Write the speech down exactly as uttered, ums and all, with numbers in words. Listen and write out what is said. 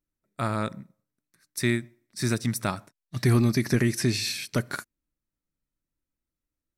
a chci si zatím stát. A ty hodnoty, které chceš tak